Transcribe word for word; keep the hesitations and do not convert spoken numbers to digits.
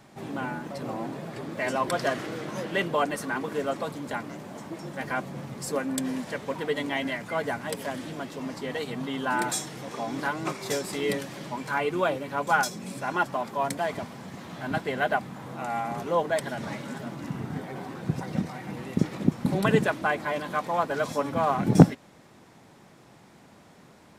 มาฉลองแต่เราก็จะเล่นบอลในสนามก็คือเราต้องจริงจังนะครับส่วนจะผลจะเป็นยังไงเนี่ยก็อยากให้แฟนที่มาชมมาเชียร์ได้เห็นลีลาของทั้งเชลซีของไทยด้วยนะครับว่าสามารถต่อกรได้กับนักเตะระดับโลกได้ขนาดไหนนะครับคงไม่ได้จับตายใครนะครับเพราะว่าแต่ละคนก็